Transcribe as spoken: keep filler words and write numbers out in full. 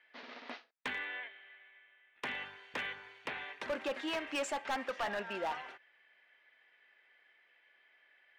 Porque aquí empieza Canto para no olvidar.